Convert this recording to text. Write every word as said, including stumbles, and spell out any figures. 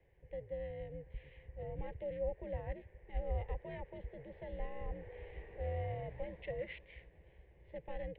de martori oculari, apoi a fost dusă la Bălcești, se pare